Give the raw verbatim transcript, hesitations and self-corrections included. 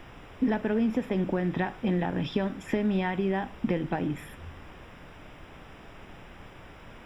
La provincia se encuentra en la región semiárida del país.